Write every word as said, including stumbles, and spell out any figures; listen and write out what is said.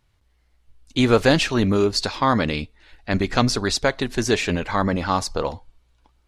Eve eventually moves to Harmony and becomes a respected physician at Harmony Hospital.